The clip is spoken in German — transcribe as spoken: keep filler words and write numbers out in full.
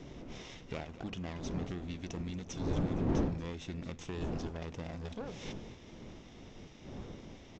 ja, gute Nahrungsmittel wie Vitamine zu sich nimmt, Möhrchen, Äpfel und so weiter. Also